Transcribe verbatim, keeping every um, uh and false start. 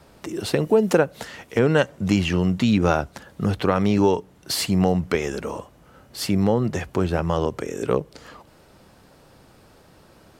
Se encuentra en una disyuntiva nuestro amigo Simón Pedro, Simón después llamado Pedro,